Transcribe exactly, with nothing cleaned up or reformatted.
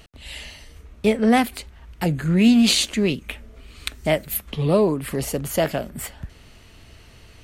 It left a greenish streak that glowed for some seconds.